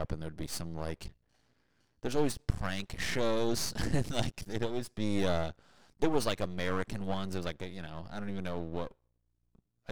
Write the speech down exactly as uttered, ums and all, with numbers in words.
up and there'd be some, like, there's always prank shows, and, like, there'd always be, uh, there was, like, American ones. It was, like, a, you know, I don't even know what,